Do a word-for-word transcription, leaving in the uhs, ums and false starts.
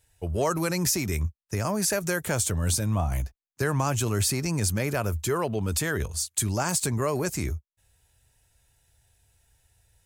Award-winning seating, they always have their customers in mind. Their modular seating is made out of durable materials to last and grow with you.